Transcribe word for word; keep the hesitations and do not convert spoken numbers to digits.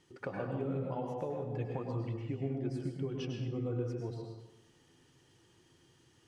Gabriel im Aufbau und der Konsolidierung des süddeutschen Liberalismus.